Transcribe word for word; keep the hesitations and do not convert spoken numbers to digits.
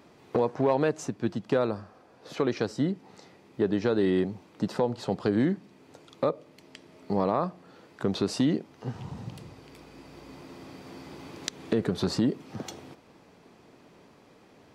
On va pouvoir mettre ces petites cales sur les châssis. Il y a déjà des petites formes qui sont prévues. Hop, voilà, comme ceci. Et comme ceci.